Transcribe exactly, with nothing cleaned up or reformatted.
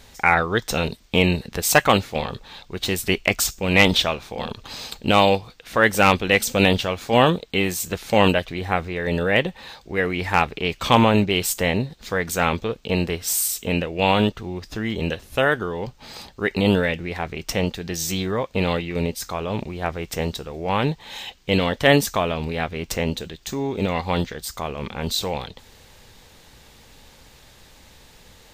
are written in the second form, which is the exponential form. Now, for example, the exponential form is the form that we have here in red, where we have a common base ten, for example, in this, in the one, two, three, in the third row, written in red, we have a ten to the zero. In our units column, we have a ten to the one. In our tens column, we have a ten to the two. In our hundreds column, and so on.